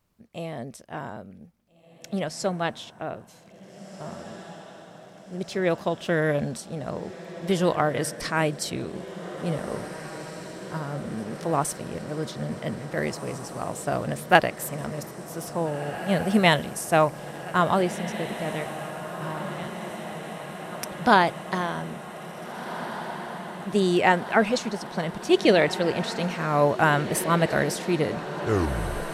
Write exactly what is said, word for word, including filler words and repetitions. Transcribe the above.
And, um, you know, so much of um, material culture and, you know, visual art is tied to, you know, um, philosophy and religion in, in various ways as well. So, and aesthetics, you know, there's it's this whole, you know, the humanities. So um, all these things go together. Um, but um, the um, art history discipline in particular, it's really interesting how um, Islamic art is treated. Oh.